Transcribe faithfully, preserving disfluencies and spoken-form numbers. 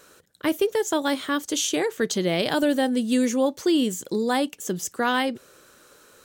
I think that's all I have to share for today, other than the usual. Please like, subscribe,